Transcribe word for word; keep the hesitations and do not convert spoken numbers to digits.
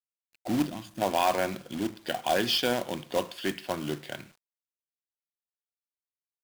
Gutachter waren Ludger Alscher und Gottfried von Lücken.